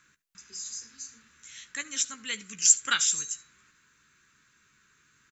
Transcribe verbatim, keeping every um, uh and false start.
Конечно, блядь, будешь спрашивать.